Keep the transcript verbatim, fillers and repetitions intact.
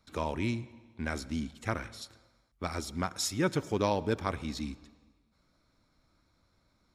روزگاری نزدیکتر است و از معصیت خدا بپرهیزید.